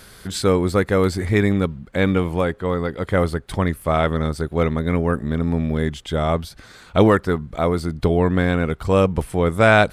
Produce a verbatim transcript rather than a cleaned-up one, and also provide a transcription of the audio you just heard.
So it was like I was hitting the end of like going like, okay, I was like twenty-five and I was like, what, am I going to work minimum wage jobs? I worked, a, I was a doorman at a club before that.